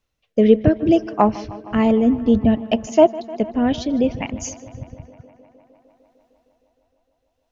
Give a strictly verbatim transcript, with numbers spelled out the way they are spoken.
The Republic of Ireland did not accept the partial defence.